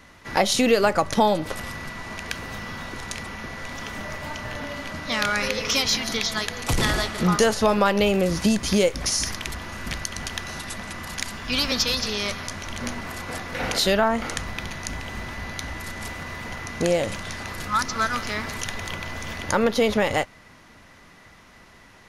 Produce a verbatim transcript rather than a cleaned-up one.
I shoot it like a pump. Yeah, right. You can't shoot this like that, like the pump. That's why my name is D T X. You didn't even change it yet. Should I? Yeah. I want to, I don't care. I'm gonna change my.